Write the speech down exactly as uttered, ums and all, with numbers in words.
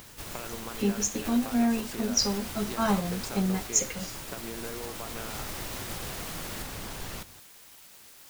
He was the honorary consul of Ireland in Mexico.